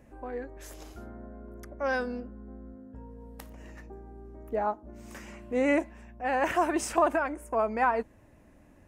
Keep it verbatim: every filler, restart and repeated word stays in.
freue. Ähm, ja, nee, äh, habe ich schon Angst vor. Mehr als